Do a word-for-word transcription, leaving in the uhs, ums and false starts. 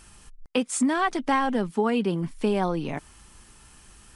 It's not about avoiding failure.